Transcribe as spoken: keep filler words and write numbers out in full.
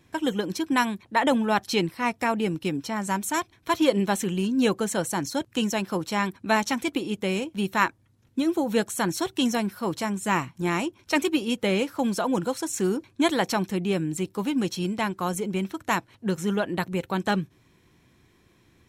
các lực lượng chức năng đã đồng loạt triển khai cao điểm kiểm tra giám sát, phát hiện và xử lý nhiều cơ sở sản xuất, kinh doanh khẩu trang và trang thiết bị y tế vi phạm. Những vụ việc sản xuất kinh doanh khẩu trang giả, nhái, trang thiết bị y tế không rõ nguồn gốc xuất xứ, nhất là trong thời điểm dịch cô vít mười chín đang có diễn biến phức tạp, được dư luận đặc biệt quan tâm.